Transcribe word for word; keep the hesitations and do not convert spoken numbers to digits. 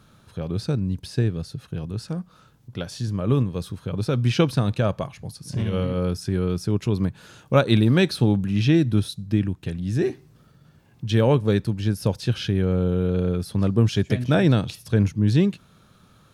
souffrir de ça. Nipsey va souffrir de ça. Glasses Malone va souffrir de ça. Bishop, c'est un cas à part, je pense. C'est, mmh. euh, c'est, euh, c'est autre chose. Mais voilà. Et les mecs sont obligés de se délocaliser. J-Rock va être obligé de sortir chez, euh, son album chez Tech Nine, Strange Music.